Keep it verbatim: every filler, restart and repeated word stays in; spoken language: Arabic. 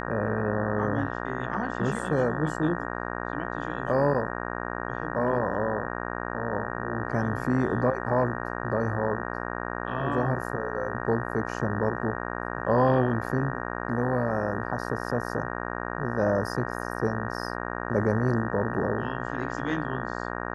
آه عمل في عمل في شيء بص غريب بص جدا. سمعت شيء غريب. اه بحبه اه جدا. اه اه وكان في داي هارد. داي هارد وظهر اه. في بول فيكشن برضو. اه اه. والفيلم اللي هو الحاسة السادسة، ذا سيكس سينس، ده جميل برضو أوي. اه، وفي الاكسباندبلز.